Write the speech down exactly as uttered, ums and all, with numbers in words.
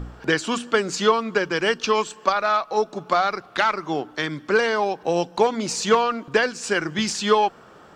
de suspensión de derechos para ocupar cargo, empleo o comisión del servicio